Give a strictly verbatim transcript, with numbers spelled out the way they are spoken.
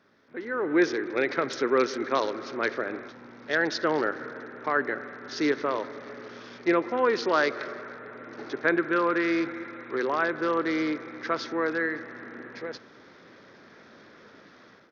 But you're a wizard when it comes to rows and columns, my friend. Aaron Stoner, partner, C F O. You know, qualities like dependability, reliability, trustworthy, trust.